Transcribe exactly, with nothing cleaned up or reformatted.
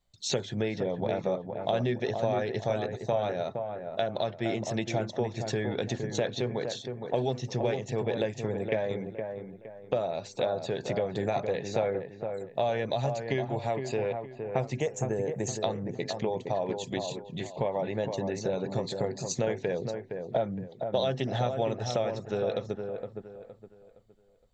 social media or whatever, I knew that if I if I lit the fire, um, I'd be instantly transported to a different section, which I wanted to wait until a bit later in the game first uh, to to go and do that bit. So I um, I had to Google how to how to get to the this unexplored part, which which you've quite rightly mentioned is uh, the consecrated snowfield. Um, but I didn't have one of the sides of the of the